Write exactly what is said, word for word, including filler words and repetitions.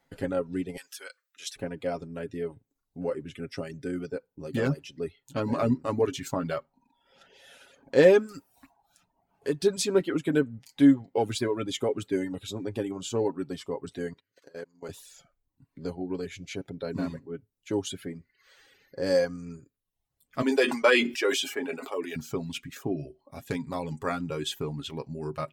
kind of reading into it just to kind of gather an idea of what he was going to try and do with it, like yeah. allegedly. And, um, and, and what did you find out? Um, it didn't seem like it was going to do, obviously, what Ridley Scott was doing, because I don't think anyone saw what Ridley Scott was doing um, with the whole relationship and dynamic mm. with Josephine. Um, I mean, they made Josephine and Napoleon films before. I think Marlon Brando's film is a lot more about